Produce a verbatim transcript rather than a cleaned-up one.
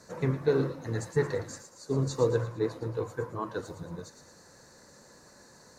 Chemical anesthetics soon saw the replacement of hypnotism in this.